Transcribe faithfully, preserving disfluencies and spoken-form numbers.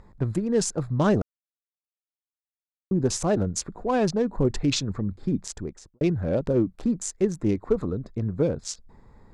The Venus of Milo. The silence requires no quotation from Keats to explain her, though Keats is the equivalent in verse.